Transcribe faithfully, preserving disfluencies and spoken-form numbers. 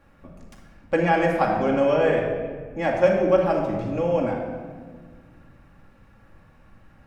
เป็นงานในฝันกูเลยนะเว้ยเนี่ยเพื่อนกูก็ทำถึงที่นู่นอ่ะ